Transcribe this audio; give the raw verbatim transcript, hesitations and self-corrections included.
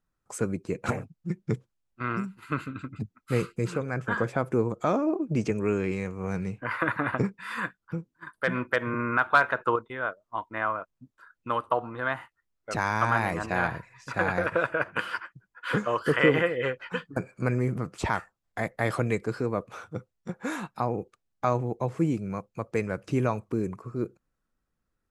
เซอร์วิสเยอะ อืม ในในช่วงนั้นผมก็ชอบดูเออดีจังเลยประมาณนี้ เป็นเป็นนักวาดการ์ตูนที่แบบออกแนวแบบโนตมใช่ไหมแบบใช่ประมาณอย่างนั้นใช่ ใช่ ใช่ โอ ก็เค คือมันมันมีแบบฉากไอไอคอนิกก็คือแบบ เอาเอาเอาผู้หญิงมามาเป็นแบบที่รองปืนก็คือ